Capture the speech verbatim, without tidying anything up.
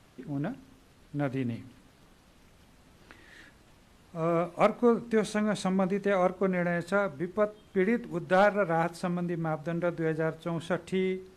हुन नदिने। अर्को त्योसँग सम्बन्धित अर्को निर्णय छ विपद पीडित उद्धार र राहत सम्बन्धी मापदण्ड दुई हजार चौसठी